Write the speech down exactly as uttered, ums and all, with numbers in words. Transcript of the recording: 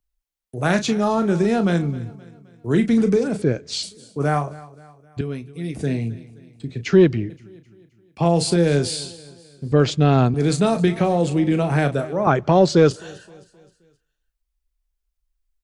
latching on to them and reaping the benefits without doing anything to contribute. Paul says in verse nine, it is not because we do not have that right. Paul says,